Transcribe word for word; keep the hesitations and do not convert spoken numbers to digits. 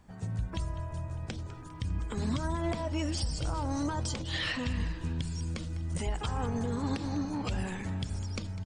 I wanna love you so much it hurts. There are no words.